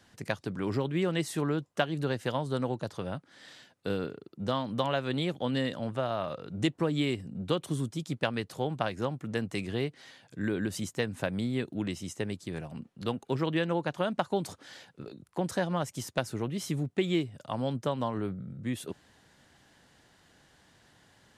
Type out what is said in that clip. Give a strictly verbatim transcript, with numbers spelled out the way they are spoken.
carte bleue. Aujourd'hui, on est sur le tarif de référence d'un euro quatre-vingts. Euh, dans, dans l'avenir, on, est, on va déployer d'autres outils qui permettront, par exemple, d'intégrer le, le système famille ou les systèmes équivalents. Donc aujourd'hui, un euro quatre-vingts. Par contre, euh, contrairement à ce qui se passe aujourd'hui, si vous payez en montant dans le bus...